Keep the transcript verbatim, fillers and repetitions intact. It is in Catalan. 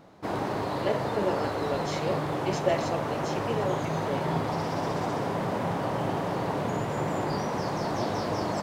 L'època de recol·lecció és vers el principi de la primavera.